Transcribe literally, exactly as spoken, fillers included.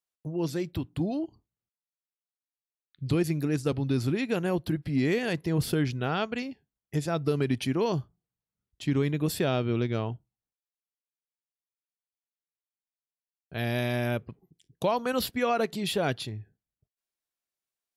o Osei Tutu, dois ingleses da Bundesliga, né? O Trippier, aí tem o Serge Gnabry. Esse Adama ele tirou? Tirou inegociável, legal. É... Qual o menos pior aqui, chat?